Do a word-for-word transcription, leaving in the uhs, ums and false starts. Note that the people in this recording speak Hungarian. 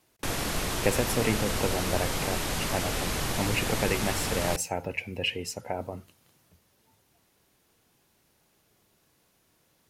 Kezet szorított az emberekkel, s nevetett, a muzsika pedig messzire elszállt a csöndes éjszakában.